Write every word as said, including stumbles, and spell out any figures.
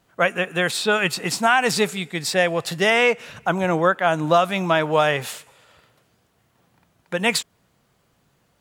right? They're, they're so, it's, it's not as if you could say, well, today I'm going to work on loving my wife, but next